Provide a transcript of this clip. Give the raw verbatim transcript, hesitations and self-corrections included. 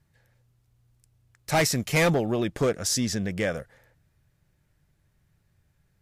Tyson Campbell really put a season together.